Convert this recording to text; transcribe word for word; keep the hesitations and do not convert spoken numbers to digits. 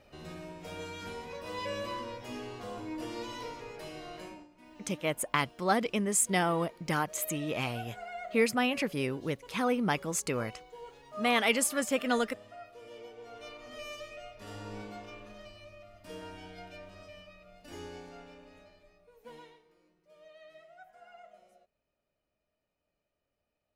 Tickets at blood in the snow dot c a. Here's my interview with Kelly Michael Stewart. Man, I just was taking a look at...